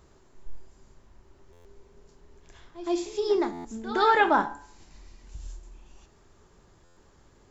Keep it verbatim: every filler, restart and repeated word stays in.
афина здорово